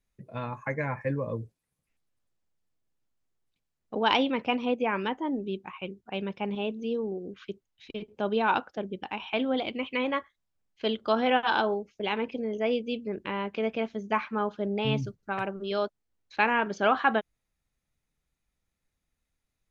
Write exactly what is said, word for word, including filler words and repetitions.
يبقى حاجة حلوة أوي. هو اي مكان هادي عامة بيبقى حلو، اي مكان هادي وفي في الطبيعة اكتر بيبقى حلو، لان احنا هنا في القاهرة او في الاماكن اللي زي دي بنبقى كده كده في الزحمة وفي الناس مم. وفي العربيات. فانا بصراحة